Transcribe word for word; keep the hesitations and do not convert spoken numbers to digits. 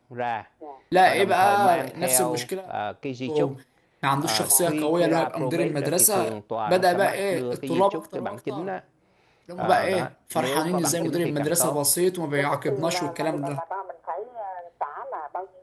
ra لا ايه بقى نفس المشكله. كي chung ما عندوش شخصيه قويه اللي هو يبقى مدير المدرسه. بدا بقى ايه الطلاب اكتر واكتر هم بقى ايه فرحانين ازاي مدير المدرسه بسيط وما بيعاقبناش والكلام ده.